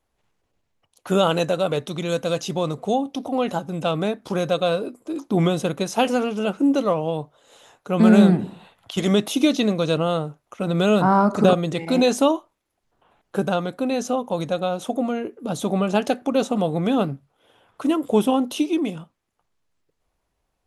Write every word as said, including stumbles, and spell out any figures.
그 안에다가 메뚜기를 갖다가 집어넣고 뚜껑을 닫은 다음에 불에다가 놓으면서 이렇게 살살살 흔들어. 그러면은 음, 기름에 튀겨지는 거잖아. 그러면은 아, 그 다음에 이제 그렇네. 꺼내서 그 다음에 꺼내서 거기다가 소금을 맛소금을 살짝 뿌려서 먹으면 그냥 고소한 튀김이야.